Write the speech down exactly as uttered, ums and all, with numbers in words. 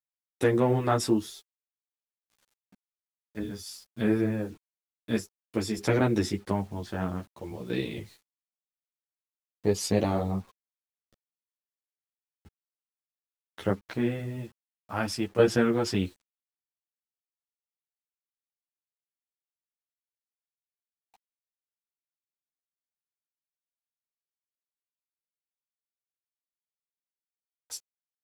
Tengo un Asus. Es, es, es- pues sí está grandecito, o sea, como de, ¿qué será? Creo que, ah, sí, puede ser algo así.